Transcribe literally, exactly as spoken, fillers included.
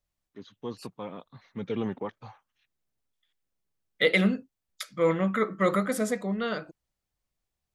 presupuesto para meterlo en mi cuarto. Eh, en un- pero no creo, pero creo que se hace con una